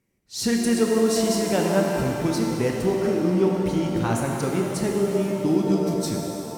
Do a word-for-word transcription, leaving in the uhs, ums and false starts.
실제적으로 실시 가능한 공포식 네트워크 응용 비가상적인 채굴기 노드 구축.